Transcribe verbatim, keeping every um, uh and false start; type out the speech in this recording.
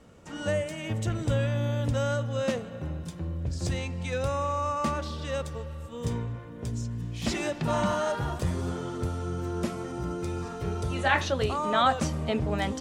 Slave to learn the way, sink your ship of fools, ship of fools. He's actually not implementing